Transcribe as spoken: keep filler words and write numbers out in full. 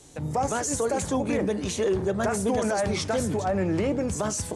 Was, Was soll ich zugeben, wenn ich äh, der Meinung bin, dass das nicht stimmt? Dass du einen Lebens... Was